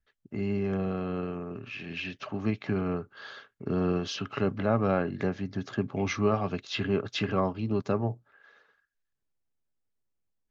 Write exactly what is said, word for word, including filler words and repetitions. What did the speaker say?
Et heu, j'ai j'ai trouvé que, heu, ce club-là, bah, il avait de très bons joueurs avec Thierry Thierry Henry notamment.